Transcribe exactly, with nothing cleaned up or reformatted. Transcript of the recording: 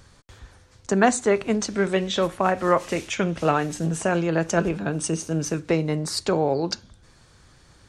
Domestic interprovincial fibre optic trunk lines and cellular telephone systems have been installed.